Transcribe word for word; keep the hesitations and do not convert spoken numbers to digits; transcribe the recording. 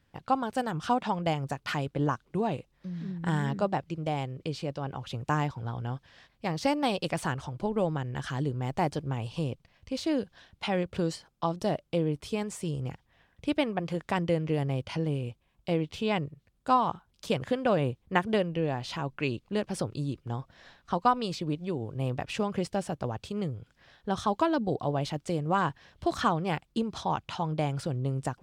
ก็มักจะนำเข้าทองแดงจากไทยเป็นหลักด้วยอ่าก็แบบดินแดนเอเชียตะวันออกเฉียงใต้ของเราเนาะอย่างเช่นในเอกสารของพวกโรมันนะคะหรือแม้แต่จดหมายเหตุที่ชื่อ Periplus of the Erythraean Sea เนี่ยที่เป็นบันทึกการเดินเรือในทะเลเอริเทรียนก็เขียนขึ้นโดยนักเดินเรือชาวกรีกเลือดผสมอียิปต์เนาะเขาก็มีชีวิตอยู่ในแบบช่วงคริสตศตวรรษที่หนึ่งแล้วเขาก็ระบุเอาไว้ชัดเจนว่าพวกเขาเนี่ย import ทองแดงส่วนหนึ่งจาก